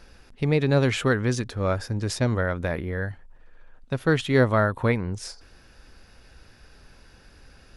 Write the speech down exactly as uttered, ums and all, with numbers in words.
He made another short visit to us in December of that year, the first year of our acquaintance.